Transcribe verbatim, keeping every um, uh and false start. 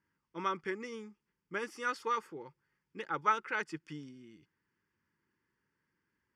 ɔmampanin, mansiasoafoɔ ne abankrakye pii.